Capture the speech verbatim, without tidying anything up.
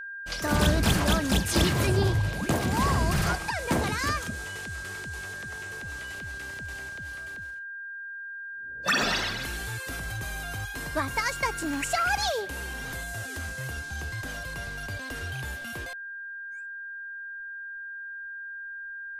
人を打つように緻密に。もう怒ったんだから。私たちの勝利。